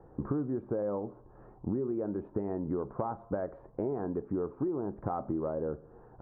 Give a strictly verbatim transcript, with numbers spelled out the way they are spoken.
improve your sales, really understand your prospects, and if you're a freelance copywriter,